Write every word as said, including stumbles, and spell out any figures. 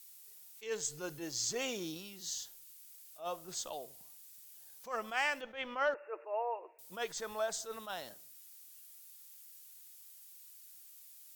is the disease of the soul. For a man to be merciful makes him less than a man.